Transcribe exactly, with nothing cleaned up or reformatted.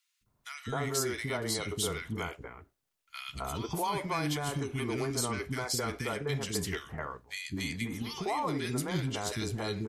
Not a very exciting episode of SmackDown. Uh, the quality matches between the women on SmackDown side, they have been just terrible. The, the, the, the quality of the men's matches has